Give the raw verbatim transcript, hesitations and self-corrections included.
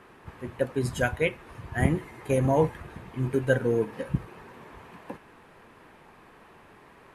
picked up his jacket, and came out into the road.